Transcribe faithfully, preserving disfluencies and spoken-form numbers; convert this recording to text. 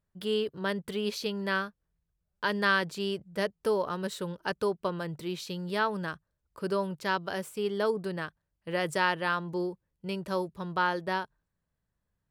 ꯒꯤ ꯃꯟꯇ꯭ꯔꯤꯁꯤꯡꯅ ꯑꯟꯅꯥꯖꯤ ꯗꯠꯇꯣ ꯑꯃꯁꯨꯡ ꯑꯇꯣꯞꯄ ꯃꯟꯇ꯭ꯔꯤꯁꯤꯡ ꯌꯥꯎꯅ ꯈꯨꯗꯣꯡꯆꯥꯕ ꯑꯁꯤ ꯂꯧꯗꯨꯅ ꯔꯥꯖꯥ ꯔꯥꯝꯕꯨ ꯅꯤꯡꯊꯧ ꯐꯝꯕꯥꯜꯗ